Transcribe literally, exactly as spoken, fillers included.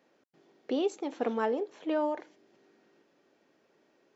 песня формалин flëur